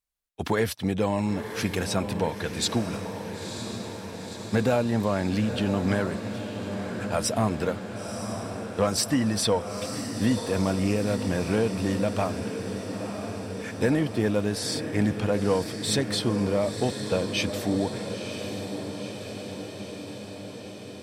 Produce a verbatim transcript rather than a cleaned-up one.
Och på eftermiddagen skickades han tillbaka till skolan. Medaljen var en Legion of Merit, hans andra. Det var en stilig sak, vit emaljerad med röd-lila band. Den utdelades enligt paragraf sexhundraåtta tjugotvå